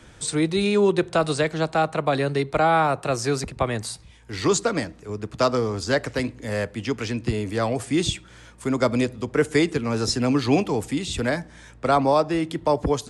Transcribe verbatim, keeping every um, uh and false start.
Construído e o deputado Zeca já está trabalhando aí para trazer os equipamentos. Justamente. O deputado Zeca tem, é, pediu para a gente enviar um ofício. Fui no gabinete do prefeito, nós assinamos junto o ofício, né? Para a moda equipar o posto